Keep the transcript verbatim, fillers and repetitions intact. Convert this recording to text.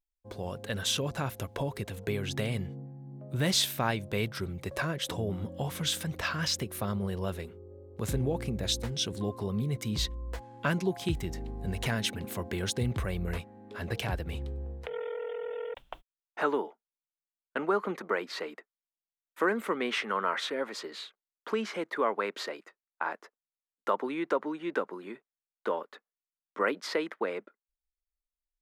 plot in a sought-after pocket of Bear's Den. This five-bedroom detached home offers fantastic family living, within walking distance of local amenities and located in the catchment for Bearsden Primary and Academy. Hello, and welcome to Brightside. For information on our services, please head to our website at w w w dot brightside web